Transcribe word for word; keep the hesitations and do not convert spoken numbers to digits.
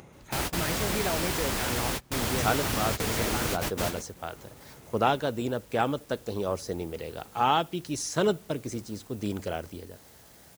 सालिक अल्लाह तआला से बात है, खुदा का दीन अब क़यामत तक कहीं और से नहीं मिलेगा। आप ही की सनद पर किसी चीज़ को दीन करार दिया जाता है।